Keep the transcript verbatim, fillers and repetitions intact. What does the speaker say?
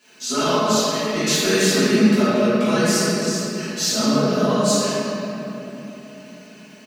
Some, especially in public places, some adults